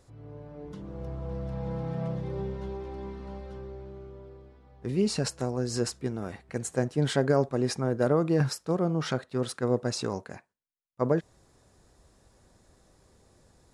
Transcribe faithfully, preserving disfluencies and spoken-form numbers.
Весь осталась за спиной. Константин шагал по лесной дороге в сторону шахтерского поселка. По большому